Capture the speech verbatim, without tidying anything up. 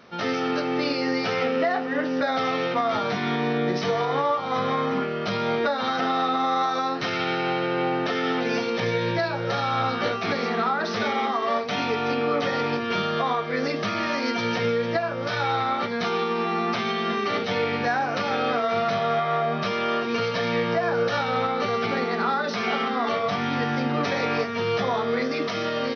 The feeling never felt fun. It's all but all. We got lost and playing our song. Do you think we're ready? Oh, I'm really feeling to hear that love. Hear that love. Hear that love. They're playing our song. Do you think we're ready? Oh, I'm really feeling.